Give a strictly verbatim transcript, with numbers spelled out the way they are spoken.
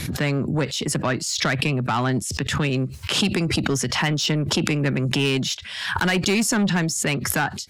thing, which is about striking a balance between keeping people's attention, keeping them engaged. And I do sometimes think that